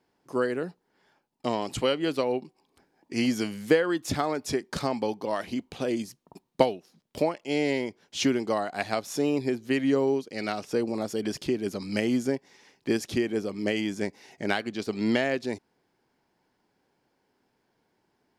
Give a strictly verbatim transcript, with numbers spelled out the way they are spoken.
grader, uh, twelve years old. He's a very talented combo guard. He plays both point and shooting guard. I have seen his videos, and I'll say when I say this kid is amazing, this kid is amazing. And I could just imagine